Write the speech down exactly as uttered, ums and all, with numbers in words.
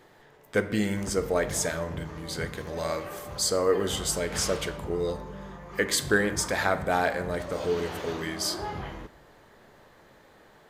the beings of like sound and music and love. So it was just like such a cool experience to have that in like the Holy of Holies.